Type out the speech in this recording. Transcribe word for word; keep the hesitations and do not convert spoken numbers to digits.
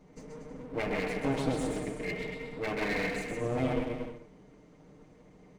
whether it's personal certification, whether it's